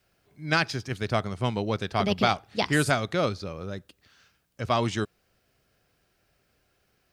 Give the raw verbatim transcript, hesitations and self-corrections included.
Not just if they talk on the phone, but what they talk they about. Yes. Here's how it goes, though. Like, if I was your